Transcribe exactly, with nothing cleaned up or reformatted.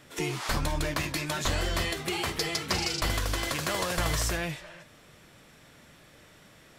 Come on baby, be my jalebi, baby. You know what I'ma say.